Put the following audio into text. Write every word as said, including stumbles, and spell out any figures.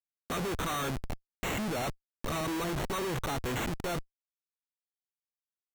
other cards shoot up. Um, my mother's got this. She's got